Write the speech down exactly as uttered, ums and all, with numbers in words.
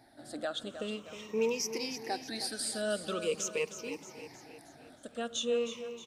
сегашните министри, както и с други експерти. Така че